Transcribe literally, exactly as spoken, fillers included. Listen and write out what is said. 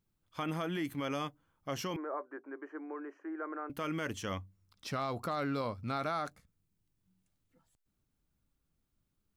Ħanħallik mela, għax ommi qabditni biex immur nixtrila minn tal-merċa. Ciao Carlo, narak.